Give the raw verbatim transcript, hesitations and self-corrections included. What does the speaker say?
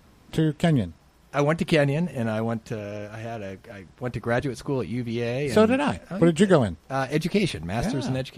to Kenyon? I went to Kenyon, and I went to I had a I went to graduate school at U V A. So did I. What did you go in? Uh, education, master's yeah. in education.